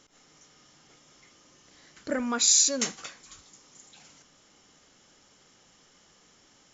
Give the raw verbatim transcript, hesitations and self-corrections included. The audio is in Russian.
про машинок